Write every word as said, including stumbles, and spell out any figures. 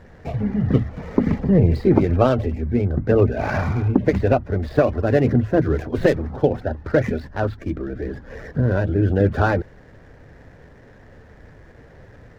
Hey, you see the advantage of being a builder. He fixed it up for himself without any confederate. Well, save, of course, that precious housekeeper of his. Uh, I'd lose no time.